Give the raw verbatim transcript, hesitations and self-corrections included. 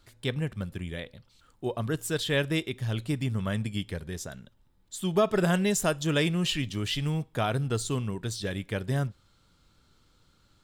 Cabinet ਮੰਤਰੀ ਰਹੇ। ਉਹ ਅੰਮ੍ਰਿਤਸਰ ਸ਼ਹਿਰ ਦੇ ਇੱਕ ਹਲਕੇ ਦੀ ਨੁਮਾਇੰਦਗੀ ਕਰਦੇ ਸਨ। ਸੂਬਾ ਪ੍ਰਧਾਨ ਨੇ ਸੱਤ ਜੁਲਾਈ ਨੂੰ ਸ਼੍ਰੀ ਜੋਸ਼ੀ ਨੂੰ ਕਾਰਨ ਦੱਸੋ ਨੋਟਿਸ ਜਾਰੀ ਕਰਦਿਆਂ